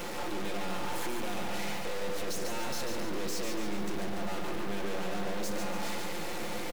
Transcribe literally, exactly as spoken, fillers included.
primera fila eh, festassa, poguessin tirar endavant per primera vegada aquesta